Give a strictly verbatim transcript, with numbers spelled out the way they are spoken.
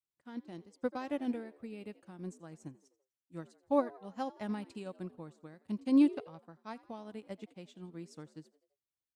Content is provided under a Creative Commons license. Your support will help M I T OpenCourseWare continue to offer high-quality educational resources